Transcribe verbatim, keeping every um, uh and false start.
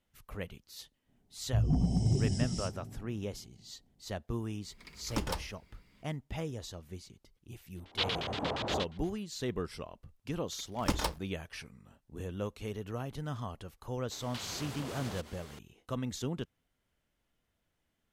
credits. So, remember the three S's, Sabui's Saber Shop, and pay us a visit if you dare. Sabui's Saber Shop. Get a slice of the action. We're located right in the heart of Coruscant's seedy underbelly. Coming soon to